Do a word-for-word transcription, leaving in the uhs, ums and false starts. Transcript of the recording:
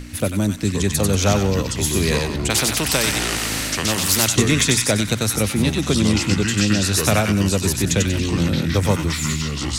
fragmenty, gdzie co leżało, opisuje. Czasem tutaj no, w znacznie większej skali katastrofy nie tylko nie mieliśmy do czynienia ze starannym zabezpieczeniem dowodów